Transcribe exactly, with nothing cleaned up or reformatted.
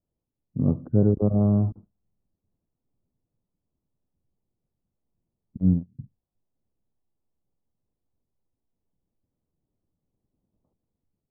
わかるわ。うん。